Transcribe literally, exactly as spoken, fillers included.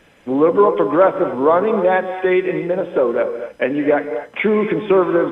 liberal progressive running that state in Minnesota, and you got true conservatives